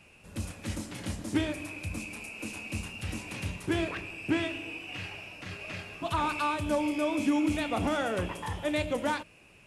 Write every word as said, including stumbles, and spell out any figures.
Bit, bit, bit. But I, I know, no, you never heard. And they can rap.